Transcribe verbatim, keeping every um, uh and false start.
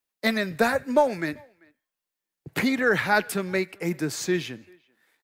And in that moment, Peter had to make a decision.